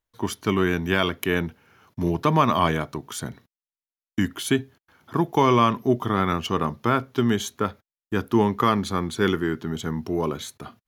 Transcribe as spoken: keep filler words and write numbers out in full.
keskustelujen jälkeen muutaman ajatuksen. Yksi. Rukoillaan Ukrainan sodan päättymistä ja tuon kansan selviytymisen puolesta.